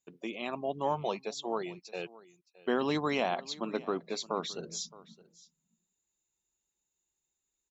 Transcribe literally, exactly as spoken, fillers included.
The animal, normally disoriented, barely reacts when the group disperses.